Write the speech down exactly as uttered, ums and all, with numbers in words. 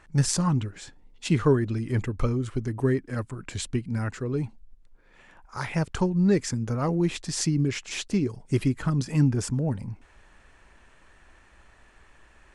"Miss Saunders," she hurriedly interposed with a great effort to speak naturally, "I have told Nixon that I wish to see Mister Steele if he comes in this morning."